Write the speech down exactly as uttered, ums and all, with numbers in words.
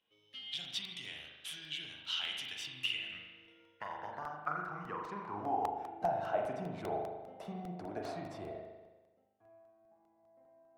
让经典滋润孩子的心田。宝宝妈儿童有声读物，带孩子进入听读的世界。